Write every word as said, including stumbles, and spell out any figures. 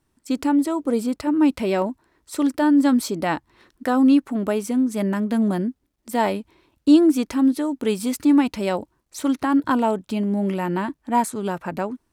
जिथामजौ ब्रैजिथाम मायथाइयाव, सुल्तान जमशीदआ गावनि फंबायजों जेन्नांदोंमोन, जाय इं जिथामजौ ब्रैजिस्नि मायथाइयाव सुल्तान अलाउद्दीन मुं लाना राजउलाफादाव।